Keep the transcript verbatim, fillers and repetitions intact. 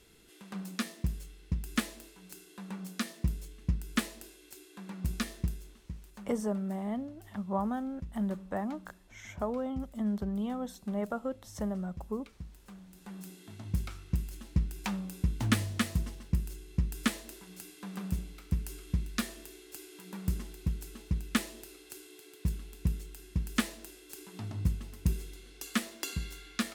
Is a man, a woman and a bank showing in the nearest neighborhood cinema group?